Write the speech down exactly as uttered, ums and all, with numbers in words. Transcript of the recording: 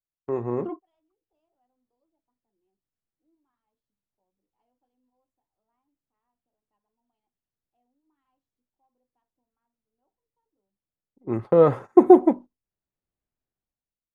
Uhum. Pro prédio inteiro, eram doze apartamentos, uma haste de cobre. Aí eu falei, moça, lá em casa, lá em casa da mamãe, né? É uma haste de cobre pra tomada do meu computador.